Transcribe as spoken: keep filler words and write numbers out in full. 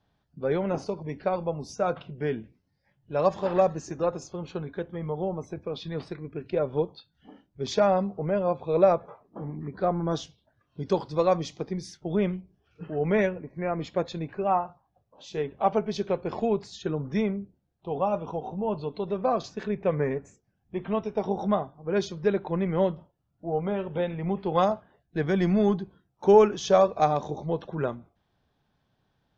והיום נעסוק בעיקר במושג קיבל. לרב חרל"פ בסדרת הספרים שלו נקראת מי מרום, הספר השני עוסק בפרקי אבות, ושם אומר הרב חרל"פ, הוא נקרא ממש מתוך דבריו משפטים ספורים, הוא אומר לפני המשפט שנקרא, שאף על פי שכלפי חוץ שלומדים תורה וחוכמות זה אותו דבר, שצריך להתאמץ לקנות את החוכמה, אבל יש הבדל עקרוני מאוד, הוא אומר, בין לימוד תורה לבין לימוד כל שאר החוכמות כולם.